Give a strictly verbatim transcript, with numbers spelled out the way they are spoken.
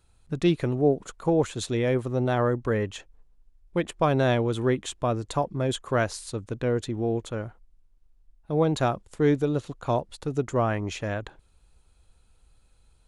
The deacon walked cautiously over the narrow bridge, which by now was reached by the topmost crests of the dirty water, and went up through the little copse to the drying shed.